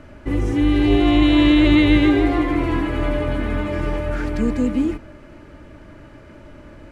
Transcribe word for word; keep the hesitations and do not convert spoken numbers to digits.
Хто тобі